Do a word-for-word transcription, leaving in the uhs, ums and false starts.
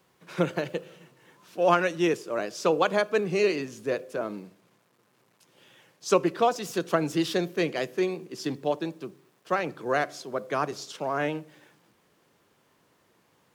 Right? four hundred years, all right. So what happened here is that, um, so because it's a transition thing, I think it's important to try and grasp what God is trying